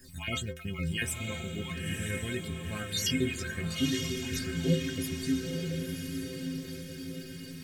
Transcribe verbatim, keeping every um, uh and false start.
Важно к неизвестному Богу. Ролики вообще не заходили, если Бог посвятил